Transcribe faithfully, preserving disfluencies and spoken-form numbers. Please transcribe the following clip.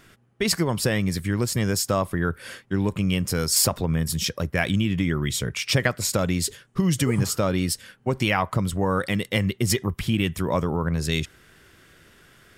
basically what I'm saying is if you're listening to this stuff or you're you're looking into supplements and shit like that, you need to do your research. Check out the studies, who's doing the studies, what the outcomes were, and and is it repeated through other organizations.